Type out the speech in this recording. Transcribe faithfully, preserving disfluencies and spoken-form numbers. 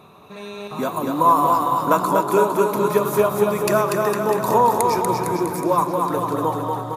Ya Allah, la grandeur de ton bienfait tellement grand que je ne peux le voir complètement.